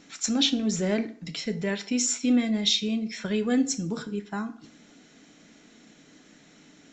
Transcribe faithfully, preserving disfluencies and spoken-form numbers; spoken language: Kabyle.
في ttnac n uzal deg taddart-is Timanacin deg tɣiwant n Buxlifa.